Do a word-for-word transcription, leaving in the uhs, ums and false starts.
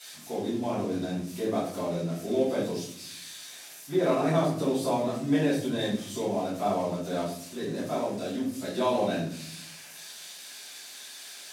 kovin mahdollinen kevätkauden lopetus. Vieraana haastattelussa on menestynein suomalainen päävalmentaja, päävalmentaja Jukka Jalonen.